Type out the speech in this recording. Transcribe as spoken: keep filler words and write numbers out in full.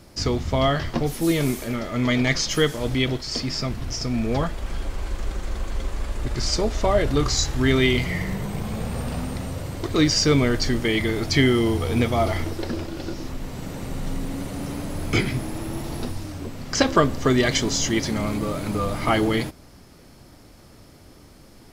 so far. Hopefully in, in, on my next trip I'll be able to see some some more, because so far it looks really really similar to Vegas, to Nevada. Except for for the actual streets, you know, and the and the highway.